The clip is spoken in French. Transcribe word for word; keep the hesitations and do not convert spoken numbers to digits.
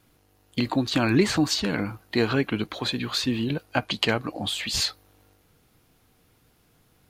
Il contient l'essentiel des règles de procédure civile applicables en Suisse.